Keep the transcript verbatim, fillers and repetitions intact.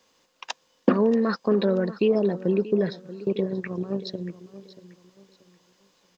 Aún más controvertida, la película sugiere un romance.